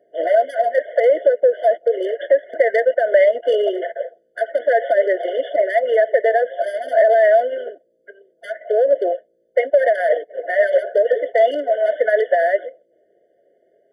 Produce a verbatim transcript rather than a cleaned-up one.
É um respeito às posições políticas, entendendo também que as contradições existem, né? E a federação, ela é um acordo temporário, né? É um acordo que tem uma finalidade